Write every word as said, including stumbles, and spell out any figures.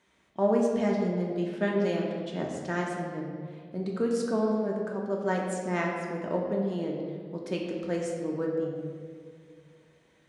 Always pet him and be friendly after chastising him, and a good scolding with a couple of light smacks with open hand will take the place of a whipping.